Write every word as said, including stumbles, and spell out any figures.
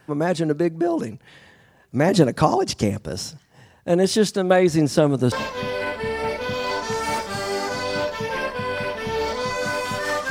Imagine a big building. Imagine a college campus. And it's just amazing some of the...